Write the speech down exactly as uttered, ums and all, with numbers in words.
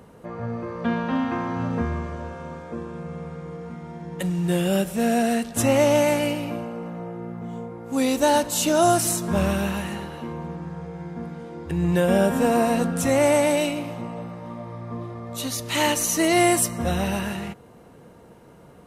Another day without your smile, another day just passes by.